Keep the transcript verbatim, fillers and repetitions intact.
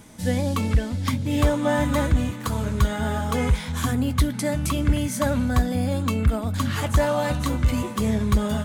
Pendo, ndio maana niko nawe. Hani tutatimiza malengo hata watu pige mawe.